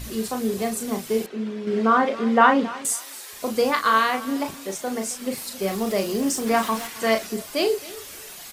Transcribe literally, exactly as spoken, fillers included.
i familien som heter Lunar Light. Og det er den letteste og mest luftige modellen som de har hatt hittil.